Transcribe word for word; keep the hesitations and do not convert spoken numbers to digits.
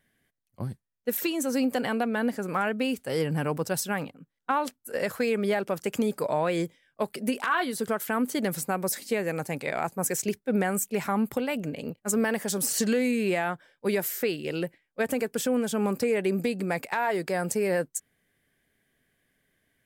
Oj. Det finns alltså inte en enda människa som arbetar i den här robotrestaurangen. Allt sker med hjälp av teknik och A I. Och det är ju såklart framtiden för snabbmatskedjorna, tänker jag. Att man ska slippa mänsklig handpåläggning. Alltså människor som slöar och gör fel. Och jag tänker att personer som monterar din Big Mac är ju garanterat